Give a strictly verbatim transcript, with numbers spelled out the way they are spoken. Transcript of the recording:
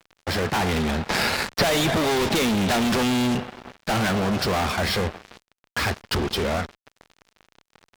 是大演员。在一部电影当中，当然我们主要还是看主角。